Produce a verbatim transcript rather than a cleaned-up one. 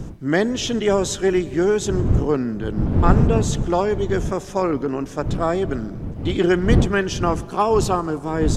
Menschen, die aus religiösen Gründen Andersgläubige verfolgen und vertreiben, die ihre Mitmenschen auf grausame Weise